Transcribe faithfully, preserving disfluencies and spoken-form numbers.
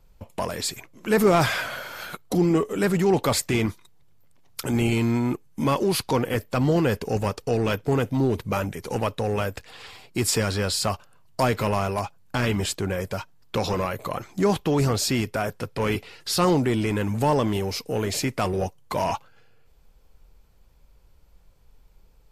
kappaleisiin. Levyä, kun levy julkaistiin, niin mä uskon, että monet ovat olleet, monet muut bändit ovat olleet itse asiassa aika lailla äimistyneitä tohon aikaan. Johtuu ihan siitä, että toi soundillinen valmius oli sitä luokkaa,